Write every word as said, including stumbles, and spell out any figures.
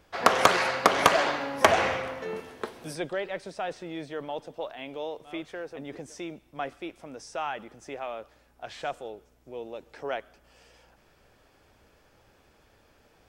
This is a great exercise to use your multiple angle features, and you can see my feet from the side. You can see how a, a shuffle will look correct.